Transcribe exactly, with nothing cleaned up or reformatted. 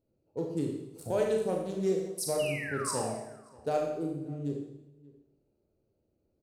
Okay, Freunde, Familie zwanzig Prozent. Dann irgendwie